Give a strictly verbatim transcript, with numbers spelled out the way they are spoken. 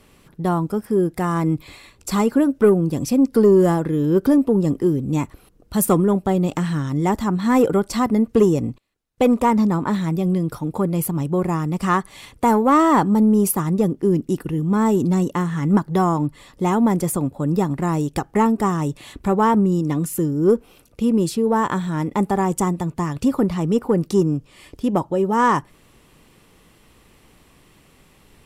ดองก็คือการใช้เครื่องปรุงอย่างเช่นเกลือหรือเครื่องปรุงอย่างอื่นเนี่ยผสมลงไปในอาหารแล้วทำให้รสชาตินั้นเปลี่ยนเป็นการถนอมอาหารอย่างหนึ่งของคนในสมัยโบราณนะคะแต่ว่ามันมีสารอย่างอื่นอีกหรือไม่ในอาหารหมักดองแล้วมันจะส่งผลอย่างไรกับร่างกายเพราะว่ามีหนังสือที่มีชื่อว่าอาหารอันตรายจานต่างๆที่คนไทยไม่ควรกินที่บอกไว้ว่า